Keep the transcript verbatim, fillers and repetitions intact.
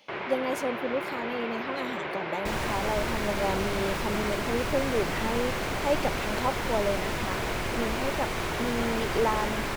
ยังไงเชิญคุณลูกค้าใน ในห้องอาหารก่อนได้นะคะ เราทางโรงแรมมี complimentary เครื่องดื่มให้ ให้กับทั้งครอบครัวเลยนะคะ มีให้กับ มีร้าน